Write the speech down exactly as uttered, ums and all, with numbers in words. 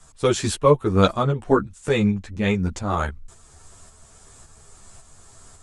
So she spoke of the unimportant thing to gain the time.